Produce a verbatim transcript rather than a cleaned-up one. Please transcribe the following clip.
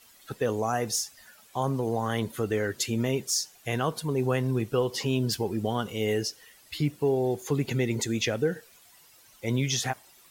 put their lives on the line for their teammates. And ultimately, when we build teams, what we want is people fully committing to each other. And you just have